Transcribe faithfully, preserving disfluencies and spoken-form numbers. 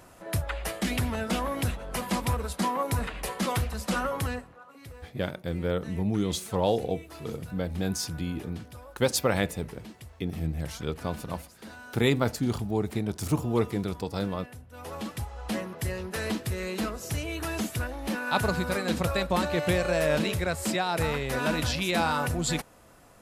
Ja, en we bemoeien ons vooral op uh, met mensen die een kwetsbaarheid hebben in hun hersenen. Dat kan vanaf prematuur geboren kinderen, te vroeg geboren kinderen tot helemaal... Approfitterei nel frattempo anche per ringraziare la regia musicale.